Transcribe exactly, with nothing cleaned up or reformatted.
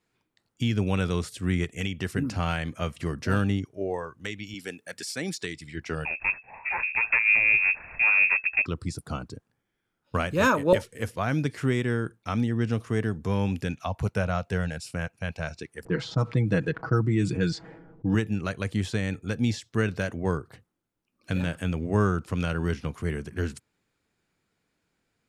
either one of those three at any different time of your journey, or maybe even at the same stage of your journey, a piece of content, right? Yeah. Well, if, if I'm the creator, I'm the original creator, boom, then I'll put that out there and it's fa- fantastic. If there's something that, that Kirby is, has written, like, like you're saying, let me spread that work and yeah. that, and the word from that original creator. There's